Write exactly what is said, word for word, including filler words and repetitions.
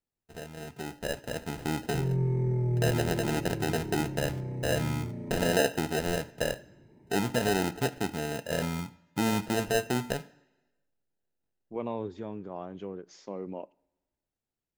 When I was younger, I enjoyed it so much.